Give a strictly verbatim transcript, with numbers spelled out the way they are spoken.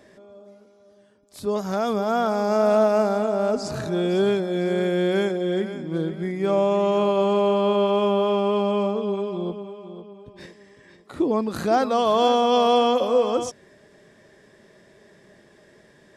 تو هم از خیمه بیا کن خلاص